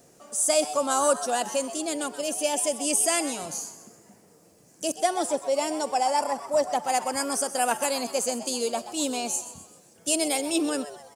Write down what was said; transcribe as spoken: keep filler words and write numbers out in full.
seis coma ocho. Argentina no crece hace diez años. ¿Qué estamos esperando para dar respuestas, para ponernos a trabajar en este sentido? Y las pymes tienen el mismo